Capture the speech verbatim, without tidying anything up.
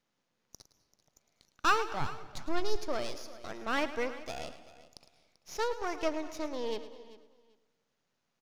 I got twenty toys on my birthday. Some were given to me